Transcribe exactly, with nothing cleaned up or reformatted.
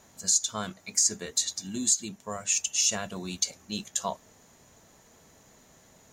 this time exhibit the loosely brushed, shadowy technique taught